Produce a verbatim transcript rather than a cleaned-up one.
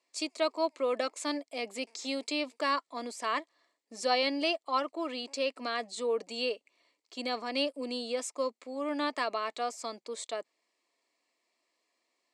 चित्रको प्रोडक्सन एक्जिक्युटिभका अनुसार जयनले अर्को रिटेकमा जोड दिए किनभने उनी यसको पूर्णताबाट सन्तुष्ट थिए।